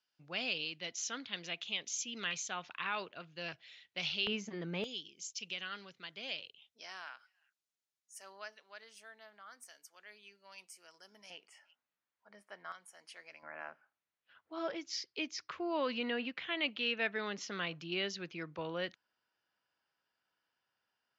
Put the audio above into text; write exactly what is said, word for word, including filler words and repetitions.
way that sometimes I can't see myself out of the the haze and the maze to get on with my day. Yeah. So what what is your no nonsense? What are you going to eliminate? What is the nonsense you're getting rid of? Well, it's it's cool. You know, you kind of gave everyone some ideas with your bullet.